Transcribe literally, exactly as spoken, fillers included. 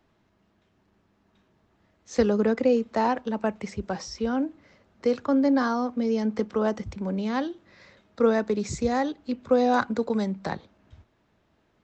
Se logró acreditar la participación del condenado mediante prueba testimonial, prueba pericial y prueba documental.